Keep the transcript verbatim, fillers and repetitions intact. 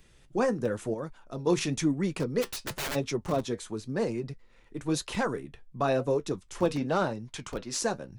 When, therefore, a motion to recommit the financial projects was made, it was carried by a vote of twenty-nine to twenty-seven.